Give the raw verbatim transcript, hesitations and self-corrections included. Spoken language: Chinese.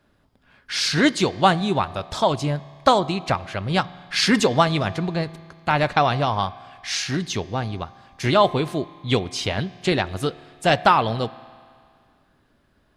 十九万一晚的套间到底长什么样？十九万一晚，真不跟大家开玩笑哈！十九万一晚，只要回复“有钱”这两个字，在大龙的